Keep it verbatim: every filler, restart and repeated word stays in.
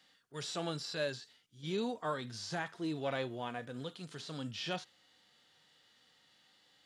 where someone says, you are exactly what I want. I've been looking for someone just